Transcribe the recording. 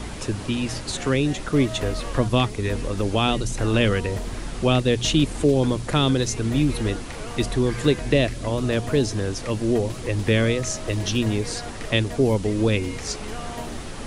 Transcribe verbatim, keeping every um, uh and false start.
to these strange creatures, provocative of the wildest hilarity, while their chief form of commonest amusement is to inflict death on their prisoners of war in various, ingenious, and horrible ways.